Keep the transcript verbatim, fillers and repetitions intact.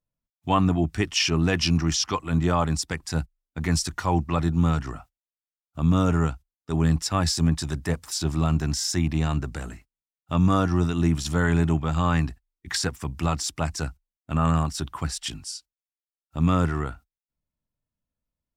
one that will pitch a legendary Scotland Yard inspector against a cold-blooded murderer, a murderer that will entice him into the depths of London's seedy underbelly, a murderer that leaves very little behind except for blood splatter and unanswered questions, a murderer